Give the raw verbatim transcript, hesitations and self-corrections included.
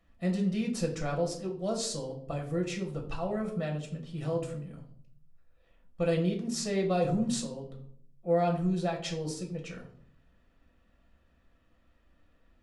And indeed, said Traddles, it was sold by virtue of the power of management he held from you. But I needn't say by whom sold, or on whose actual signature.